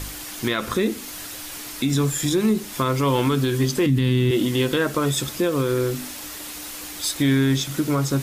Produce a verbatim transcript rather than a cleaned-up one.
Mais après, ils ont fusionné. Enfin, genre en mode Vegeta, il est, il est réapparu sur Terre. Euh, parce que je sais plus comment ça s'appelle.